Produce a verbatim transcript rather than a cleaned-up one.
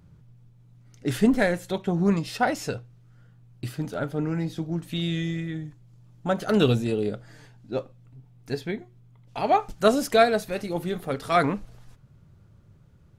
Ich finde ja jetzt Doctor Who nicht scheiße. Ich finde es einfach nur nicht so gut wie manch andere Serie. So, deswegen. Aber das ist geil, das werde ich auf jeden Fall tragen.